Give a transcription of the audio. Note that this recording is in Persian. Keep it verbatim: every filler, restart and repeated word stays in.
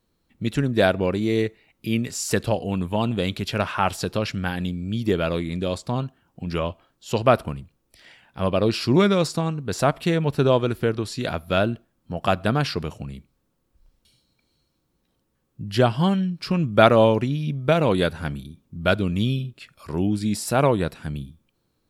میتونیم درباره این سه تا عنوان و اینکه چرا هر سه تاش معنی میده برای این داستان اونجا صحبت کنیم. اما برای شروع داستان به سبک متداول فردوسی اول مقدمش رو بخونیم. جهان چون براری براید همی، بد و نیک روزی سراید همی.